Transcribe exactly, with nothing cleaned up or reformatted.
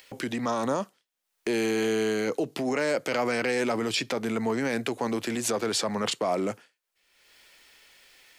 più di mana, eh, oppure per avere la velocità del movimento quando utilizzate le Summoner Spell.